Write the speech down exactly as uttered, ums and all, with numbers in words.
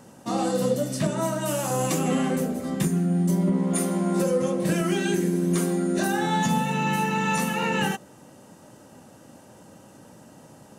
All of the time, they're appearing.